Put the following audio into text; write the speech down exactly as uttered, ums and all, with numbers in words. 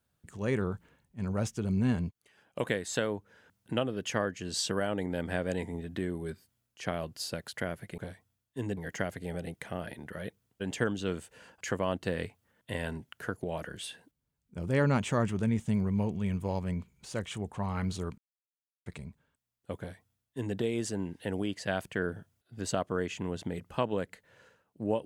later and arrested him then. Okay, so none of the charges surrounding them have anything to do with child sex trafficking, okay, in the or trafficking of any kind, right? In terms of Travante and Kirk Waters. No, they are not charged with anything remotely involving sexual crimes or trafficking. Okay. In the days and, and weeks after this operation was made public, what